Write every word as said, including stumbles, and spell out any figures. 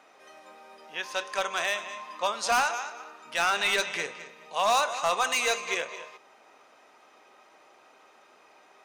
ये सत्कर्म है। कौन सा? ज्ञान यज्ञ और हवन यज्ञ।